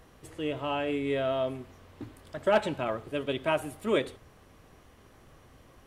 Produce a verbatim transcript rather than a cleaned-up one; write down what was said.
It's high um, attraction power because everybody passes through it.